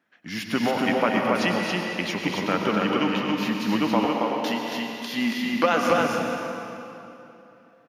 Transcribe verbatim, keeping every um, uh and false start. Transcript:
Justement, et pas des principes, et surtout quand t'as un Tom Thibodeau qui, qui, Thibodeau, pardon, qui, qui, qui base, base